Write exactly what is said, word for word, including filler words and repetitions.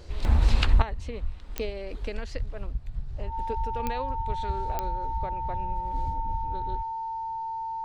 Ah, sí, que, que no sé, bueno, eh, tothom veu doncs, el, el, quan, quan